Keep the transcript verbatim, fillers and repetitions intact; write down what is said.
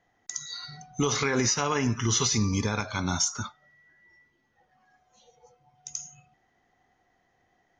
Los realizaba incluso sin mirar a canasta.